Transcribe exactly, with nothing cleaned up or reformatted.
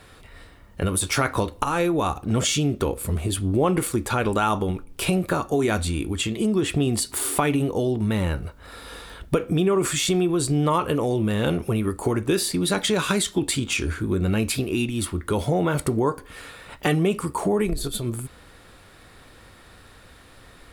And it was a track called Aiwa no Shinto from his wonderfully titled album Kenka Oyaji, which in English means fighting old man. But Minoru Fushimi was not an old man when he recorded this. He was actually a high school teacher who in the nineteen eighties would go home after work and make recordings of some